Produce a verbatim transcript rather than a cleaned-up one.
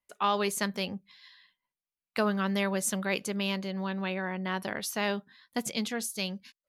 always something going on there with some great demand in one way or another. So that's interesting.